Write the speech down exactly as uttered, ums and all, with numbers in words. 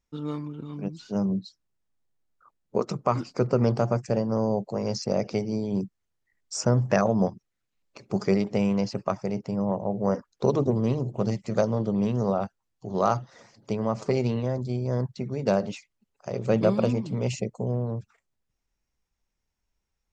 Vamos, vamos. Precisamos. Outro parque que eu também tava querendo conhecer é aquele San Telmo, que porque ele tem, nesse parque ele tem um- alguma. Todo domingo, quando a gente estiver no domingo lá, por lá, tem uma feirinha de antiguidades. Aí vai dar pra gente Hum, mexer com,